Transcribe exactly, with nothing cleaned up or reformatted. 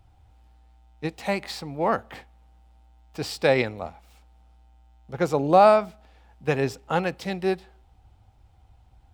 It takes some work to stay in love. Because a love that is unattended